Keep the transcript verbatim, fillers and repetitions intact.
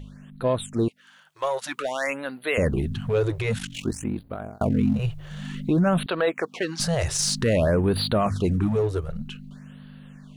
Costly, multiplying and varied were the gifts received by Irene, enough to make a princess stare with startling bewilderment.